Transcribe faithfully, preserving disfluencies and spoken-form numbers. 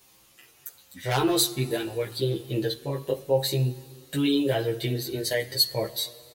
Ramos began working in the sport of boxing, doing other things inside the sports.